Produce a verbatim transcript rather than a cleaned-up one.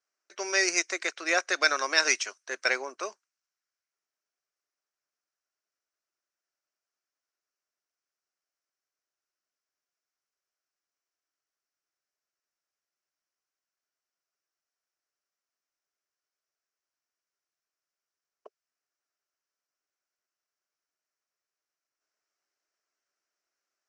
Tú me dijiste que estudiaste, bueno, no me has dicho, te pregunto.